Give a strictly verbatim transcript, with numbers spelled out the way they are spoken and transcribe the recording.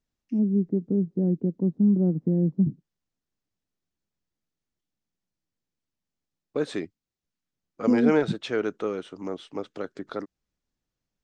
Así que pues ya hay que acostumbrarse a eso. Pues sí, a mí se me hace chévere todo eso, es más, más práctica